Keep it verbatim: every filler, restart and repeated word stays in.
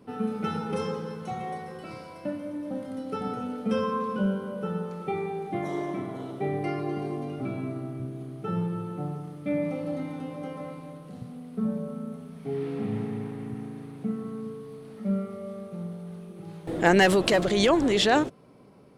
Un avocat brillant déjà.